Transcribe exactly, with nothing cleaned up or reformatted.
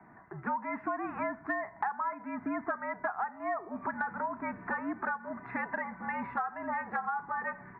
Jogeshwari east, MIDC समेत अन्य उपनगरों के कई प्रमुख क्षेत्र इसमें शामिल हैं, जहां पर